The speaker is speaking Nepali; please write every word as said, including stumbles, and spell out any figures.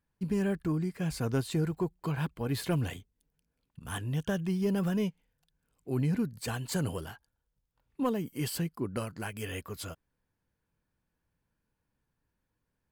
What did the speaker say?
मेरा टोलीका सदस्यहरूको कडा परिश्रमलाई मान्यता दिइएन भने उनीहरू जान्छन् होला। मलाई यसैको डर लागिरहेको छ।